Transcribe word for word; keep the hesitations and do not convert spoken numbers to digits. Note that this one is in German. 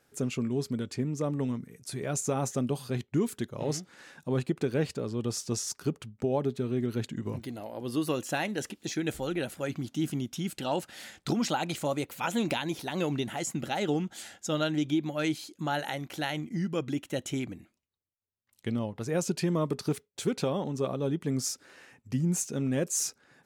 dann schon los mit der Themensammlung. Zuerst sah es dann doch recht dürftig aus, mhm. aber ich gebe dir recht, also das, das Skript bordet ja regelrecht über. Genau, aber so soll es sein. Das gibt eine schöne Folge, da freue ich mich definitiv drauf. Drum schlage ich vor, wir quasseln gar nicht lange um den heißen Brei rum, sondern wir geben euch mal einen kleinen Überblick der Themen. Genau, das erste Thema betrifft Twitter, unser aller Lieblingsdienst im Netz.